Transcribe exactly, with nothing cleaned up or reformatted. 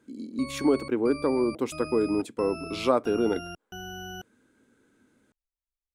И, и к чему это приводит? То, то, что такой, ну, типа, сжатый рынок.